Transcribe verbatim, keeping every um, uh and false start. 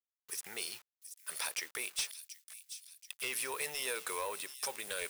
with me and Patrick Beach. If you're in the yoga world, you probably know